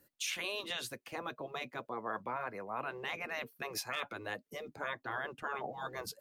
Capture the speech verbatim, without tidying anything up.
changes the chemical makeup of our body. A lot of negative things happen that impact our internal organs